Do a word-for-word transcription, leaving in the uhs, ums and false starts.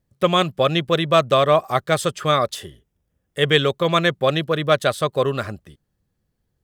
ବର୍ତ୍ତମାନ୍ ପନିପରିବା ଦର ଆକାଶଛୁଆଁ ଅଛି । ଏବେ ଲୋକମାନେ ପନିପରିବା ଚାଷ କରୁନାହାନ୍ତି ।